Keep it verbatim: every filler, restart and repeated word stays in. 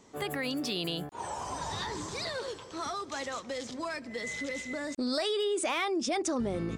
The Green Genie. Hope I don't miss work this Christmas. Ladies and gentlemen,